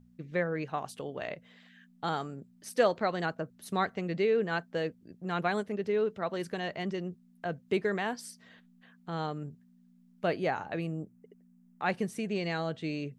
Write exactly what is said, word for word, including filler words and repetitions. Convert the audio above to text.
very hostile way. Um, still probably not the smart thing to do, not the nonviolent thing to do. It probably is going to end in a bigger mess. Um, but yeah, I mean, I can see the analogy